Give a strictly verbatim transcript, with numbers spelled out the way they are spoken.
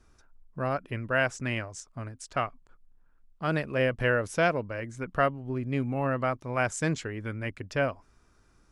wrought in brass nails on its top. On it lay a pair of saddlebags that probably knew more about the last century than they could tell.